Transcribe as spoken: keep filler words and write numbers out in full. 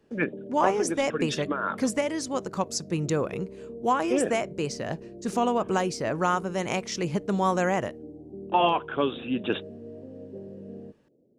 Why is that better? Because that is what the cops have been doing. Why is yeah. that better to follow up later rather than actually hit them while they're at it? Oh, because you just